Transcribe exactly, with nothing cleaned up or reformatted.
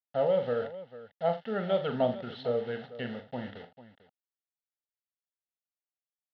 However, after another month or so, they became acquainted.